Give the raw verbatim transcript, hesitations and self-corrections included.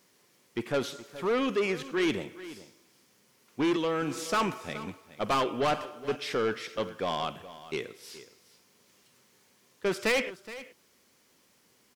Because through these greetings, we learn something about what the church of God is. Because take